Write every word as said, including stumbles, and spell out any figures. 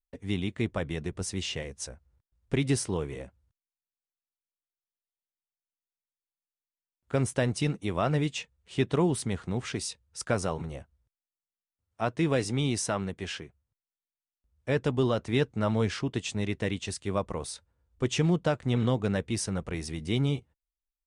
Великой Победы посвящается. Предисловие. Константин Иванович, хитро усмехнувшись, сказал мне: «А ты возьми и сам напиши». Это был ответ на мой шуточный риторический вопрос: почему так немного написано произведений,